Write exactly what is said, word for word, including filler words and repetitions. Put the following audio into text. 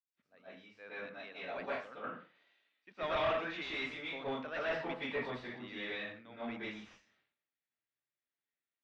la Eastern e la Western, si trovano al tredicesimi con tre sconfitte consecutive, non benissimo.